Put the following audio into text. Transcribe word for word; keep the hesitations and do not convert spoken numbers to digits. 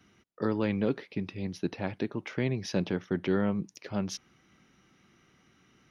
Irlay Nook contains the Tactical Training Centre for Durham Constabulary.